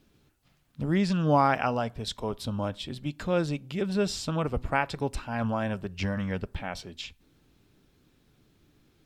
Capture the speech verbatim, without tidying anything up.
The reason why I like this quote so much is because it gives us somewhat of a practical timeline of the journey or the passage.